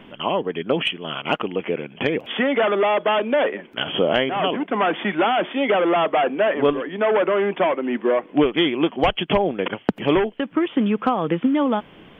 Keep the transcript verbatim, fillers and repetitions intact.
And I already know she lying. I could look at her and tell. She ain't got to lie about nothing. Now, so I ain't nah, know. You talking about she lying? She ain't got to lie about nothing, well, bro. You know what? Don't even talk to me, bro. Well, hey, look, watch your tone, nigga. Hello? The person you called is no longer...